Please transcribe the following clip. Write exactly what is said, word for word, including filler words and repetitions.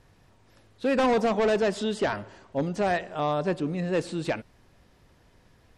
所以当我再回来再思想，我们在呃在主面前在思想，